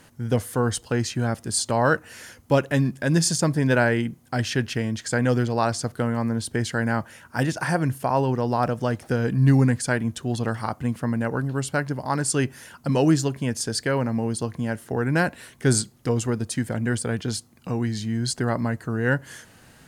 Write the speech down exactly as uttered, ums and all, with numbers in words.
the first place you have to start. But, and, and this is something that I, I should change, because I know there's a lot of stuff going on in the space right now. I just, I haven't followed a lot of like the new and exciting tools that are happening from a networking perspective. Honestly, I'm always looking at Cisco and I'm always looking at Fortinet, because those were the two vendors that I just always used throughout my career.